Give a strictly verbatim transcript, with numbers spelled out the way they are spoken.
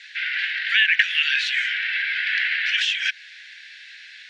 radicalize you, push you